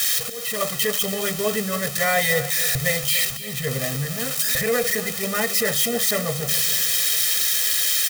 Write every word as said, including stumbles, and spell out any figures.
počela početkom ove godine, ona traje već duže vremena. Hrvatska diplomacija sustavno